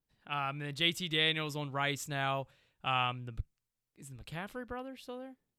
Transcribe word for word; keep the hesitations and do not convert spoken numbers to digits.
Um, and then J T Daniels on rice now. Um, the is the McCaffrey brother still there?